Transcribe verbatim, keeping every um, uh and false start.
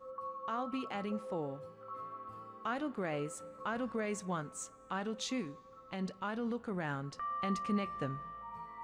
I'll be adding four. Idle graze, idle graze once, idle chew, and idle look around, and connect them.